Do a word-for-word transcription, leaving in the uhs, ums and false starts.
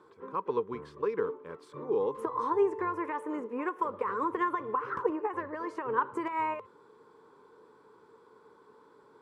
A couple of weeks later at school... So all these girls are dressed in these beautiful gowns, and I was like, wow, you guys are really showing up today.